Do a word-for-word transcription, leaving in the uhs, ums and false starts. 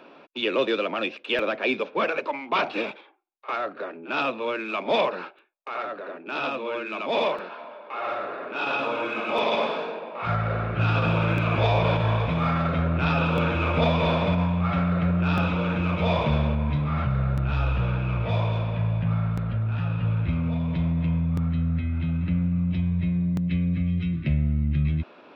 Y el odio de la mano izquierda ha caído fuera de combate. Ha ganado el amor. Ha ganado el amor. Ha ganado el amor. Ha ganado el amor. Ha ganado el amor. Ha ganado el amor. Ha ganado el amor.